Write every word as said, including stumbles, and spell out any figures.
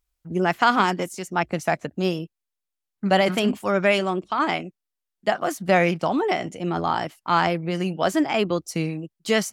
You're like, haha, that's just my contracted me. But I mm-hmm. think for a very long time, that was very dominant in my life. I really wasn't able to just